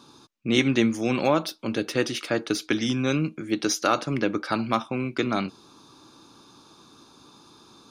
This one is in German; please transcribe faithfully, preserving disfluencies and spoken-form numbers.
Neben dem Wohnort und der Tätigkeit des Beliehenen wird das Datum der Bekanntmachung genannt.